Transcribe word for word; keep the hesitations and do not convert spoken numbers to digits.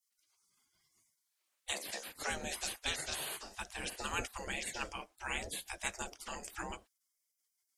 It's extremely suspicious that there is no information about brains that did not come from a